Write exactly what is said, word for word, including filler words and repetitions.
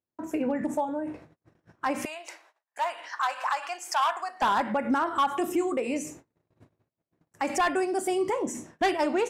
not able to follow it. I failed, right? I, I can start with that, but ma'am, after few days, I start doing the same things, right? I waste